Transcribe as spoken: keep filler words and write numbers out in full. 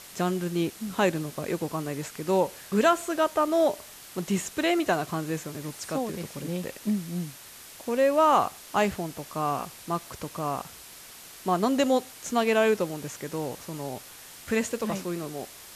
ジャンルに入るのかよくわかんないですけど、グラス型のディスプレイみたいな感じですよね、どっちかっていうとこれって、ねうんうん、これは iPhone とか Mac とか、まあ、何でもつなげられると思うんですけど、そのプレステとかそういうのも